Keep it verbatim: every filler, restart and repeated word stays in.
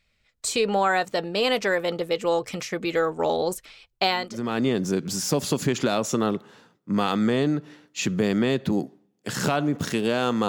to more of the manager of individual contributor roles. And זה מעניין, זה, זה סוף סוף יש לארסנל מאמן שבאמת הוא אחד מבחירי